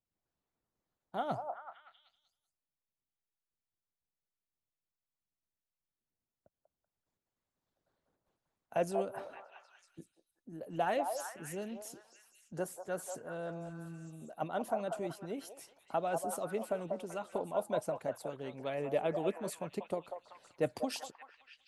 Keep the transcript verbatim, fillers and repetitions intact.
Ah, also Lives sind das, das ähm, am Anfang natürlich nicht, aber es ist auf jeden Fall eine gute Sache, um Aufmerksamkeit zu erregen, weil der Algorithmus von TikTok, der pusht